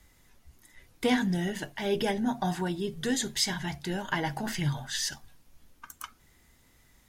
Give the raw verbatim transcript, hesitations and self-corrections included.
Terre-Neuve a également envoyé deux observateurs à la conférence.